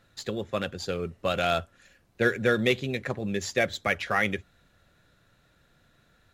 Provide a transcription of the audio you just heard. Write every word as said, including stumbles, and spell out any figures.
Still a fun episode, but uh, they're they're making a couple missteps by trying to